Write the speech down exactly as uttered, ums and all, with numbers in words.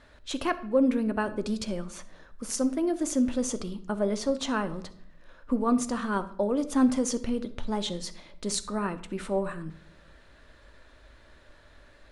She kept wondering about the details, with something of the simplicity of a little child who wants to have all its anticipated pleasures described beforehand.